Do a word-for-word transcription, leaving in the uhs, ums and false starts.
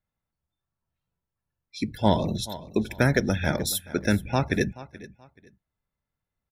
He paused, looked back at the house, but then pocketed.